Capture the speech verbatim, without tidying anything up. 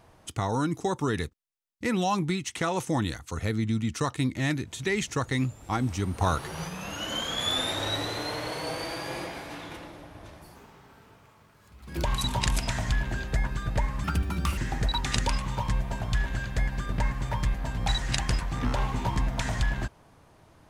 Power Incorporated. In Long Beach, California, for heavy-duty trucking and Today's Trucking, I'm Jim Park.